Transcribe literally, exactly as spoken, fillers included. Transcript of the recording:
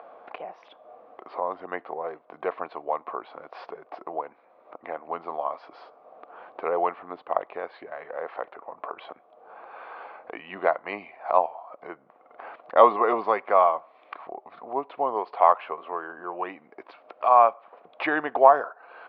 kissed. As long as they make the life, the difference of one person, it's it's a win. Again, wins and losses. Did I win from this podcast? Yeah, I, I affected one person. You got me. Hell, it, I was. It was like uh, what's one of those talk shows where you're, you're waiting? It's uh, Jerry Maguire.